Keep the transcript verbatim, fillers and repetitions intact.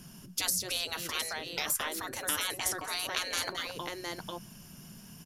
just, just being a friend, asking for consent is great, and then, and then